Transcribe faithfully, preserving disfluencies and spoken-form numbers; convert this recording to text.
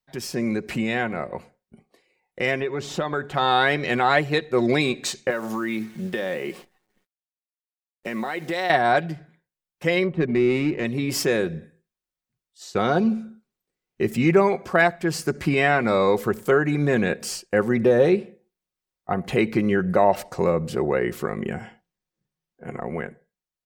practicing the piano. And it was summertime, and I hit the links every day. And my dad came to me, and he said, "Son, if you don't practice the piano for thirty minutes every day, I'm taking your golf clubs away from you." And I went,